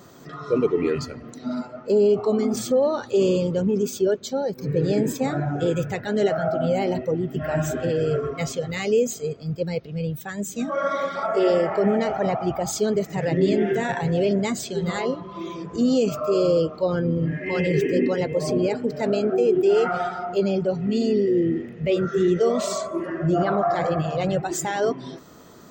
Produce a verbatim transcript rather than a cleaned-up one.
¿Cuándo comienza? Eh, comenzó en el dos mil dieciocho esta experiencia, eh, destacando la continuidad de las políticas eh, nacionales eh, en tema de primera infancia, eh, con, una, con la aplicación de esta herramienta a nivel nacional y este, con, con, este, con la posibilidad justamente de, en el dos mil veintidós, digamos que en el año pasado,